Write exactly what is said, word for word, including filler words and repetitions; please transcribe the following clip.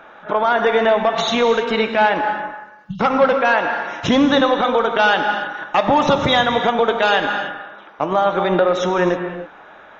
പ്രവാചകന് ബക്ഷിയോട് ചിരിക്കാൻ, മുഖം കൊടുക്കാൻ, ഹിന്ദിന് മുഖം കൊടുക്കാൻ, അബൂ സുഫിയാന് മുഖം കൊടുക്കാൻ അള്ളാഹുവിന്റെ റസൂലിന്